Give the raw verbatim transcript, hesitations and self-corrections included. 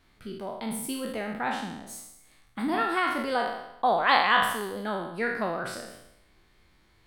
people and see what their impression is. And they don't have to be like, oh, I absolutely know you're coercive.